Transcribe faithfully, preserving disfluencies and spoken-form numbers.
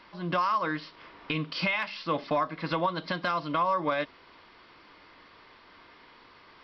thousand dollars in cash so far because I won the ten thousand dollar wedge.